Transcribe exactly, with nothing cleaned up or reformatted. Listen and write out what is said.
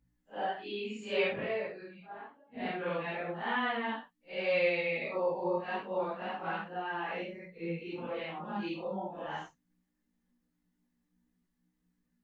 Y siempre en mi pasta, por ejemplo, una carbonara, eh, o, o esta, o esta pasta, este, eh, tipo lo llamamos aquí como corazón.